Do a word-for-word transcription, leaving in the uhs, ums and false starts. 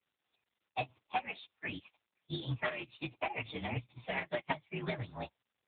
As parish priest, he encouraged his parishioners to serve the country willingly.